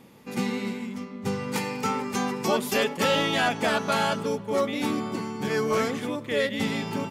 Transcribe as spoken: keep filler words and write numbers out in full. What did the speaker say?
Você tem acabado comigo, meu anjo querido.